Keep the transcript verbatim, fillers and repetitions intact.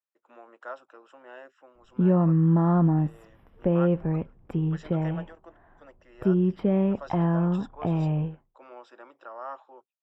como en mi caso, que uso mi iPhone, uso mi Your iPad, mama's eh, favorite pues siento que hay D J, mayor con conectividad, D J no falla muchas cosas, L A. como sería mi trabajo,